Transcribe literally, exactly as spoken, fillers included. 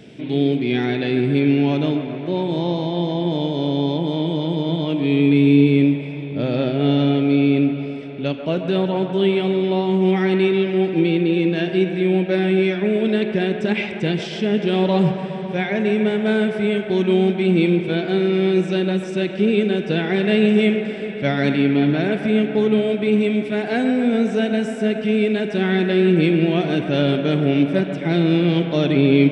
المغضوب عليهم ولا الضالين آمين. لقد رضي الله عن المؤمنين إذ يبايعونك تحت الشجرة فعلم ما في قلوبهم فأنزل السكينة عليهم فعلم ما في قلوبهم فأنزل السكينة عليهم وأثابهم فتحا قريبا.